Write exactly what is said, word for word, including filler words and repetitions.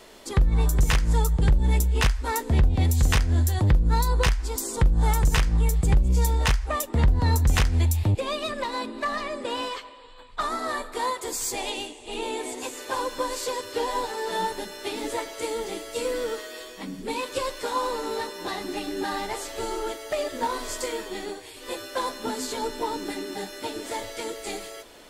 If I was your woman, the things I do to